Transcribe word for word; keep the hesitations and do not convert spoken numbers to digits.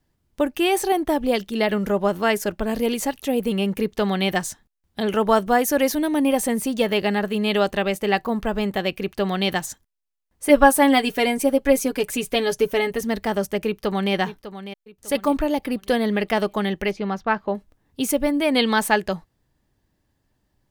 ¿Por qué es rentable alquilar un robo-advisor para realizar trading en criptomonedas? El robo-advisor es una manera sencilla de ganar dinero a través de la compra-venta de criptomonedas. Se basa en la diferencia de precio que existe en los diferentes mercados de criptomoneda. Se compra la cripto en el mercado con el precio más bajo y se vende en el más alto.